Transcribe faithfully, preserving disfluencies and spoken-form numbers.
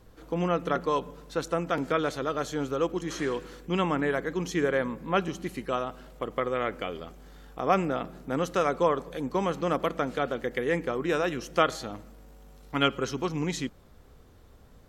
com un altre cop s'estan tancant les al·legacions de l'oposició d'una manera que considerem mal justificada per part de l'alcalde. A banda de no estar d'acord en com es dona per tancat el que creiem que hauria d'ajustar-se en el pressupost municipal,